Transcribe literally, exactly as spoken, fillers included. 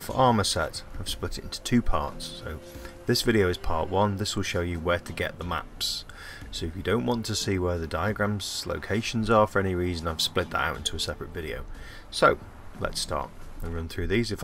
For armor set, I've split it into two parts. So this video is part one. This will show you where to get the maps. So if you don't want to see where the diagrams locations are for any reason, I've split that out into a separate video. So let's start and run through these. If